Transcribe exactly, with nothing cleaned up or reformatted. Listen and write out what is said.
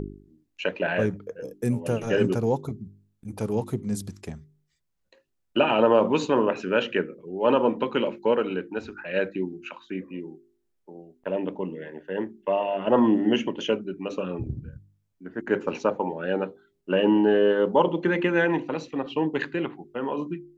بشكل عام. طيب هو انت انت الجانب. الواقب انت الواقب بنسبة كام؟ لا انا ما بص، انا ما بحسبهاش كده، وانا بنتقي الافكار اللي تناسب حياتي وشخصيتي و... والكلام ده كله يعني، فاهم؟ فانا م- مش متشدد مثلا لفكره فلسفه معينه، لان برضو كده كده يعني الفلاسفه نفسهم بيختلفوا، فاهم قصدي؟